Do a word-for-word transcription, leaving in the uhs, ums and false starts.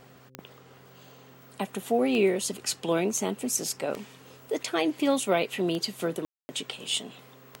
After four years of exploring San Francisco, the time feels right for me to further my education.